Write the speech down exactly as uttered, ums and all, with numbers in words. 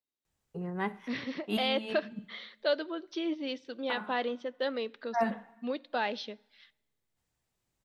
né? É, to- E todo mundo diz isso, minha aparência também, porque eu sou muito baixa.